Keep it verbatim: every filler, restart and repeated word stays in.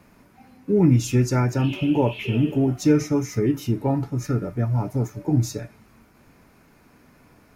物理学家将通过评估接收水体光透射的变化做出贡献。